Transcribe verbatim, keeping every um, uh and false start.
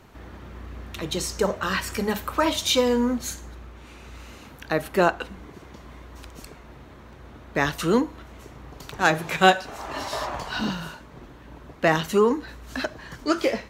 I just don't ask enough questions. I've got bathroom. I've got bathroom. Look at,